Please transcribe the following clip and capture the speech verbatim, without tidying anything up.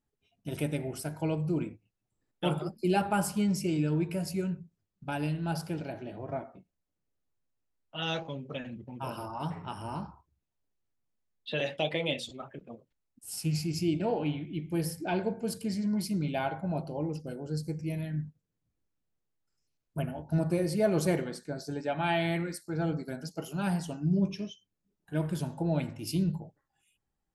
el que te gusta Call of Duty. Porque Ajá. aquí la paciencia y la ubicación valen más que el reflejo rápido. Ah, comprendo, comprendo. Ajá, ajá. Se destaca en eso más que todo. Sí, sí, sí, no, y, y pues algo pues que sí es muy similar como a todos los juegos es que tienen, bueno, como te decía, los héroes, que se les llama héroes pues a los diferentes personajes, son muchos, creo que son como veinticinco.